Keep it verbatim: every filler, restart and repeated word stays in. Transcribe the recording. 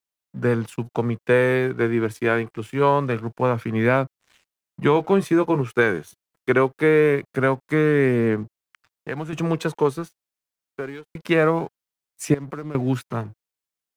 del subcomité de diversidad e inclusión, del grupo de afinidad. Yo coincido con ustedes. Creo que creo que hemos hecho muchas cosas, pero yo sí quiero, siempre me gusta